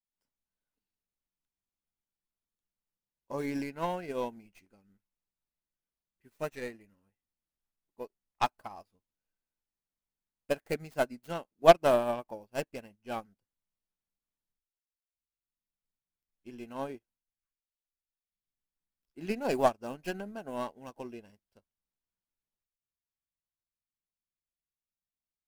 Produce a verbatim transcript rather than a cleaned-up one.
O Illinois o Michigan? Più facile Illinois. A caso. Perché mi sa di zona... Guarda la cosa, è pianeggiante. Illinois. Illinois, guarda, non c'è nemmeno una, una collinetta.